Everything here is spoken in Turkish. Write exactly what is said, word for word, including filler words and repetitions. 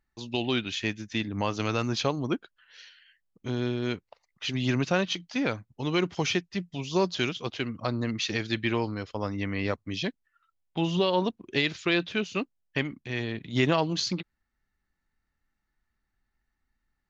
doluydu. Şeyde değil. Malzemeden de çalmadık. Ee, Şimdi yirmi tane çıktı ya. Onu böyle poşetleyip buzluğa atıyoruz. Atıyorum annem işte evde biri olmuyor falan yemeği yapmayacak. Buzluğa alıp airfryer'a atıyorsun. Hem e, yeni almışsın gibi